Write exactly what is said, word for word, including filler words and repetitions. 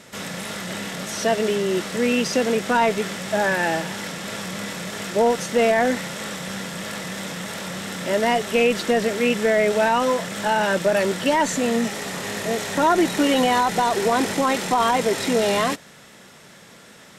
seventy-three, seventy-five uh, volts there. And that gauge doesn't read very well, uh, but I'm guessing it's probably putting out about one point five or two amps.